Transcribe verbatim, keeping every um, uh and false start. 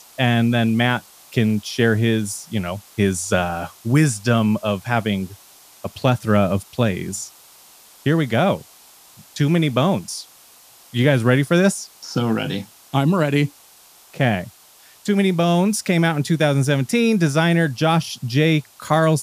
and then Matt can share his, you know, his uh, wisdom of having a plethora of plays. Here we go. Too Many Bones. You guys ready for this? So ready. I'm ready. Okay. Too Many Bones came out in two thousand seventeen. Designer Josh J. Carl